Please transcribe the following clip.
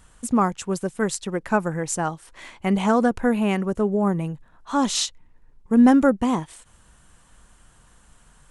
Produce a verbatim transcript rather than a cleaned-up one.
Missus March was the first to recover herself and held up her hand with a warning, "Hush! Remember Beth."